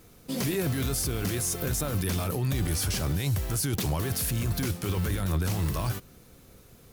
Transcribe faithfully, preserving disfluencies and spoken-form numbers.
Vi erbjuder service, reservdelar och nybilsförsäljning. Dessutom har vi ett fint utbud av begagnade Honda.